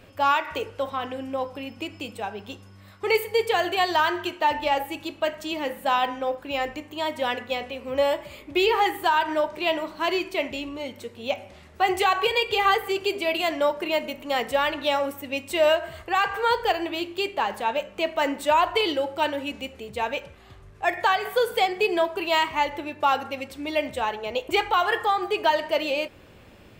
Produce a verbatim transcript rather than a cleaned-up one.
Card ते तुहानू नौकरी दित्ती जाएगी। हुण इस दे चलदियां ऐलान किया गया सी कि पच्ची हज़ार नौकरियां दित्तियां जाणगियां ते हुण बीस हज़ार नौकरियां नू हरी झंडी मिल चुकी है। पंजाबियों ने कहा सी कि जिहड़ियां नौकरियां दित्तियां जाणगियां उस विच राखवांकरण भी कीता जावे ते पंजाब दे लोकां नू ही दित्ती जावे। अड़ताली सौ सैंती नौकरियां हैल्थ विभाग दे विच मिलन जा रहीआं ने। जे पावरकॉम की गल करिए